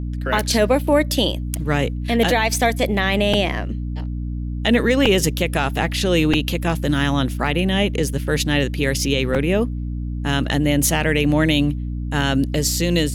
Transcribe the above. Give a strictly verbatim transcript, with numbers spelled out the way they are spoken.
Correct. October fourteenth. Right. And the drive uh, starts at nine a.m. And it really is a kickoff. Actually, we kick off the Nile on Friday night, is the first night of the P R C A rodeo. Um, and then Saturday morning, um, as soon as